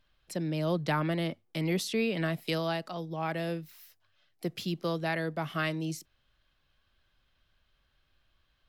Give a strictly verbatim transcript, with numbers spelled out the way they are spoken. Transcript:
it's a male-dominant industry, and I feel like a lot of the people that are behind these